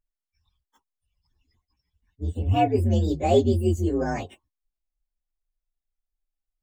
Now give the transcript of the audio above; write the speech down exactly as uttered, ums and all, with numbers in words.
You can have as many babies as you like.